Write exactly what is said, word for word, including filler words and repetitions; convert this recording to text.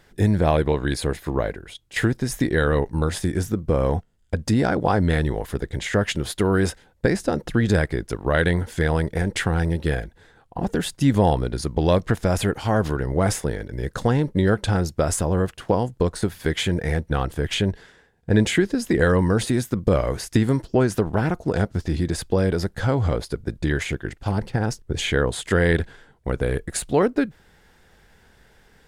Invaluable resource for writers. Truth is the arrow, mercy is the bow. A D I Y manual for the construction of stories based on three decades of writing, failing, and trying again. Author Steve Almond is a beloved professor at Harvard and Wesleyan and the acclaimed New York Times bestseller of twelve books of fiction and nonfiction. And in Truth is the Arrow, Mercy is the Bow, Steve employs the radical empathy he displayed as a co-host of the Dear Sugars podcast with Cheryl Strayed, where they explored the